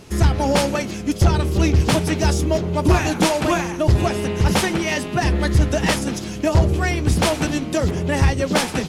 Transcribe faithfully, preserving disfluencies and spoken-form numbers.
Top my hallway, you try to flee, but you got smoke right by the doorway. No question, I send your ass back right to the essence. Your whole frame is smothered in dirt, now how you resting?